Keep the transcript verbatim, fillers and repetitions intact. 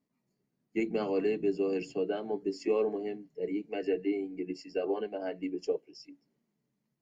یک مقاله به ظاهر ساده اما بسیار مهم در یک مجله انگلیسی زبان محلی به چاپ رسید.